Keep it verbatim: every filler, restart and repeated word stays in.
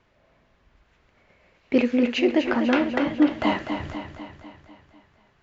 переключи на канал тнт